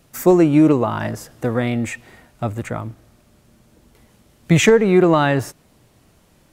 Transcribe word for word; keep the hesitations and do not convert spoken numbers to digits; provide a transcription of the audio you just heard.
fully utilize the range of the drum. Be sure to utilize